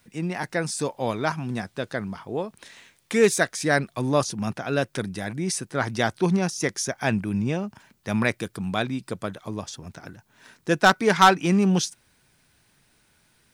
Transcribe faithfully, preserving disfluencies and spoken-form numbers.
Ini akan seolah menyatakan bahawa kesaksian Allah subhanahu wa taala terjadi setelah jatuhnya siksaan dunia dan mereka kembali kepada Allah subhanahu wa taala. Tetapi hal ini must